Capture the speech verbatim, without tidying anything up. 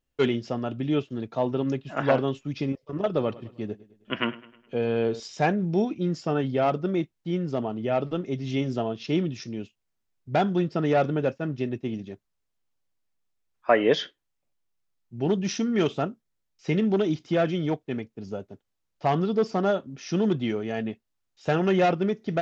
böyle insanlar biliyorsun hani kaldırımdaki Aha. sulardan su içen insanlar da var Türkiye'de. Hı hı. Ee, sen bu insana yardım ettiğin zaman, yardım edeceğin zaman şey mi düşünüyorsun? Ben bu insana yardım edersem cennete gideceğim. Hayır. Bunu düşünmüyorsan senin buna ihtiyacın yok demektir zaten. Tanrı da sana şunu mu diyor yani sen ona yardım et ki